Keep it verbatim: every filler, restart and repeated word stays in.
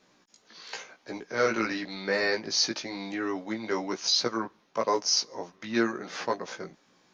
An elderly man is sitting near a window with several bottles of beer in front of him.